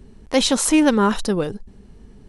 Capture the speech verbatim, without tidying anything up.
They shall see them afterward.